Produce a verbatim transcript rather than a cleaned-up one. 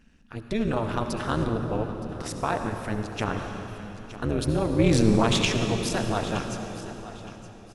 I do know how to handle a boat, despite my friend's jibe, and there was no reason why she should have upset like that.